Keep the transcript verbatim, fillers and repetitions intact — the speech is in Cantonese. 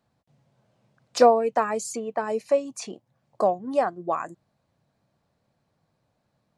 在大是大非前港人還